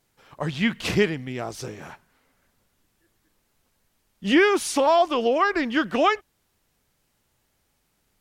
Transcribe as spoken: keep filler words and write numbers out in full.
Are you kidding me, Isaiah? You saw the Lord and you're going